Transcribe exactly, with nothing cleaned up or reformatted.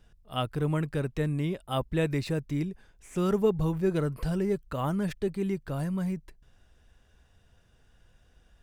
आक्रमणकर्त्यांनी आपल्या देशातील सर्व भव्य ग्रंथालये का नष्ट केली काय माहित?